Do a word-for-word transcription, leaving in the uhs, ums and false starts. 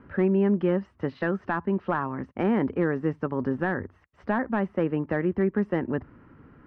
premium gifts to show-stopping flowers, and irresistible desserts. Start by saving thirty-three percent with